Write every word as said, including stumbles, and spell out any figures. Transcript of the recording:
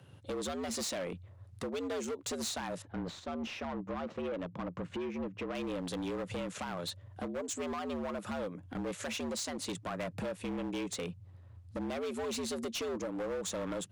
It was unnecessary. The windows looked to the south, and the sun shone brightly in upon a profusion of geraniums and European flowers, at once reminding one of home, and refreshing the senses by their perfume and beauty. The merry voices of the children were also a most